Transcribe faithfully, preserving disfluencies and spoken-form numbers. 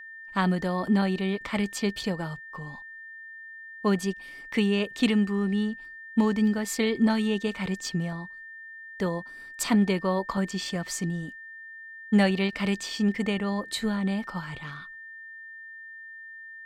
아무도 너희를 가르칠 필요가 없고 오직 그의 기름 부음이 모든 것을 너희에게 가르치며 또 참되고 거짓이 없으니 너희를 가르치신 그대로 주 안에 거하라.